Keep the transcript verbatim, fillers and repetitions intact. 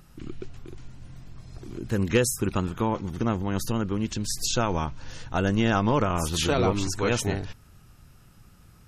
ten gest, który pan wykonał w moją stronę, był niczym strzała, ale nie Amora, żeby Strzelam było wszystko właśnie. Jasne.